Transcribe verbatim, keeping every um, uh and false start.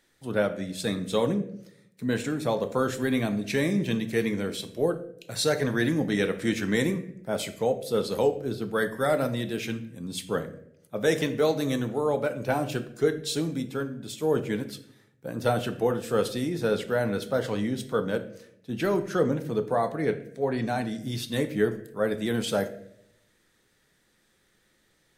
would have the same zoning. Commissioners held a first reading on the change, indicating their support. A second reading will be at a future meeting. Pastor Culp says the hope is to break ground on the addition in the spring. A vacant building in rural Benton Township could soon be turned into storage units. Benton Township Board of Trustees has granted a special use permit to Joe Truman for the property at forty ninety East Napier, right at the intersection